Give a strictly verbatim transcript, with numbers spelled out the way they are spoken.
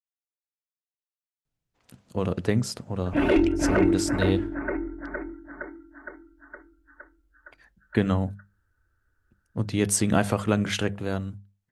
Oder denkst, oder sagen würdest, nee, genau. Und die jetzigen einfach lang gestreckt werden.